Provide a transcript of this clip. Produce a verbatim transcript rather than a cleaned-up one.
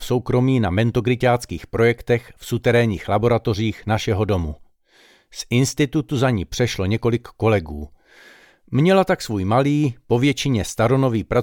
v soukromí na mentogryťáckých projektech v suterénních laboratořích našeho domu. Z institutu za ní přešlo několik kolegů. Měla tak svůj malý, povětšině staronový